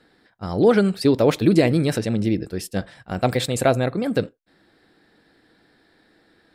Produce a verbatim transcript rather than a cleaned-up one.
ложен в силу того, что люди, они не совсем индивиды. То есть там, конечно, есть разные аргументы.